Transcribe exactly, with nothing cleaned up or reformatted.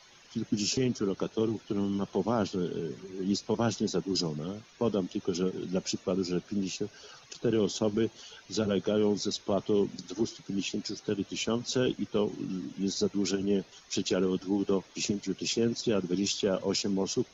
kilkudziesięciu lokatorów, która ma poważne, jest poważnie zadłużona. Podam tylko, że dla przykładu, że pięćdziesiąt cztery osoby zalegają ze spłatą dwieście pięćdziesiąt cztery tysiące i to jest zadłużenie w przedziale od dwóch do dziesięciu tysięcy, a dwadzieścia osiem osób